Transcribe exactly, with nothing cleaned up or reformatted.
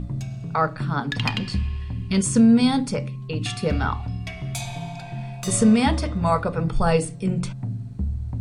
our content in semantic H T M L. The semantic markup implies intent.